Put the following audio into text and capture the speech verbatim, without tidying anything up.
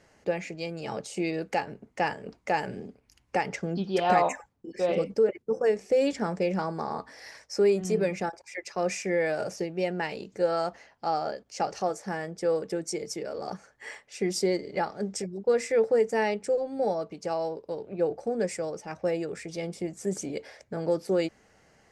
段时间你要去赶赶赶赶成 D D L 赶成的时候，对，就会非常非常忙，所以基本上就是超市随便买一个呃小套餐就就解决了，是些让只不过是会在周末比较呃有空的时候才会有时间去自己能够做一。